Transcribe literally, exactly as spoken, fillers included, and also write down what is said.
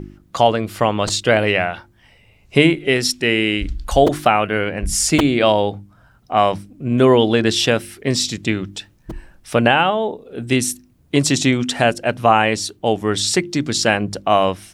calling from Australia. He is the co-founder and C E O of Neuro Leadership Institute. For now, this institute has advised over sixty percent of